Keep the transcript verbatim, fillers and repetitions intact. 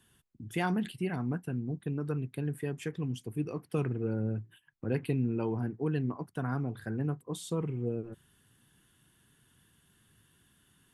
في أعمال كتير عامة ممكن نقدر نتكلم فيها بشكل مستفيض أكتر، آه، ولكن لو هنقول إن أكتر عمل خلينا نتأثر